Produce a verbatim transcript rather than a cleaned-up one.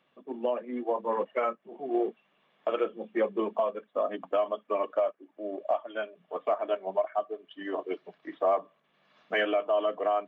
warahmatullahi wabarakatuh. Hadrat Mufti Abdul Qadir Sahib Damat Barakatuhu. Ahlan wa sahlan wa marhaban to you, Hadrat Mufti Sahib. May Allah Ta'ala grant